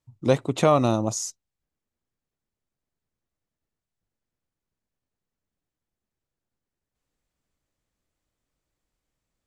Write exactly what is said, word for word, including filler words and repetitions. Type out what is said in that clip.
La he escuchado nada más.